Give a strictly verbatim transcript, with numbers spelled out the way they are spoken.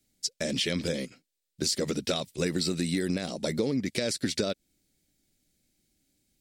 and champagne. Discover the top flavors of the year now by going to Caskers dot com.